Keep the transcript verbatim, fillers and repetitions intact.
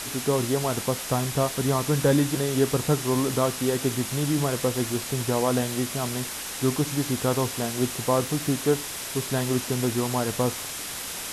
चुका है और ये हमारे पास टाइम था। और यहाँ पे इंटेलिजेंस ने ये परफेक्ट रोल अदा किया है कि जितनी भी हमारे पास एग्जिस्टिंग जावा लैंग्वेज से हमने जो कुछ भी सीखा था उस लैंग्वेज के पावरफुल फीचर्स उस लैंग्वेज के अंदर जो हमारे पास